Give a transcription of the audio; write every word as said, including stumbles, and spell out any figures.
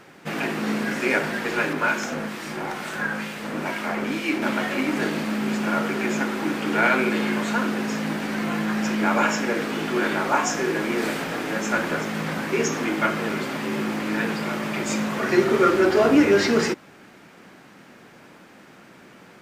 Diga, es la más. La raíz, la matriz de nuestra riqueza cultural en los Andes. Es la base de la cultura, la base de la vida de las comunidades altas. Es también parte de nuestra identidad, de nuestra riqueza. Porque disculpe, pero todavía yo sigo sin